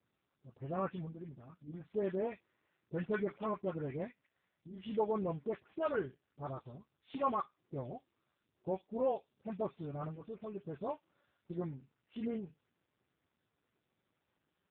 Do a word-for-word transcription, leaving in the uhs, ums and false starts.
대단하신 분들입니다. 일 세대 벤처기업 창업자들에게 이십억 원 넘게 투자를 받아서 실험학교 거꾸로 캠퍼스라는 것을 설립해서 지금 시민